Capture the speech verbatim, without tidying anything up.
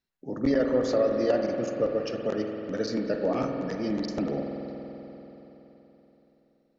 Urbiako Zabaldia Gipuzkoako txokorik berezienetakoa begien bistan dugu.